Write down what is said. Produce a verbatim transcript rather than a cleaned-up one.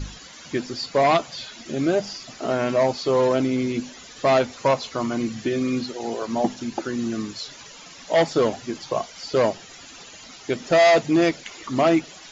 gets a spot in this, and also any five plus from any bins or multi-premiums also get spots. So, we have Todd, Nick, Mike,